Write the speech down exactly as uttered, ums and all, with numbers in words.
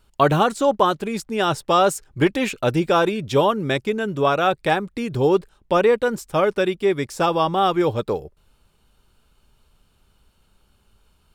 અઢારસો પાંત્રીસની આસપાસ, બ્રિટિશ અધિકારી જ્હોન મેકિનન દ્વારા કેમ્પ્ટી ધોધ પર્યટન સ્થળ તરીકે વિકસાવવામાં આવ્યો હતો.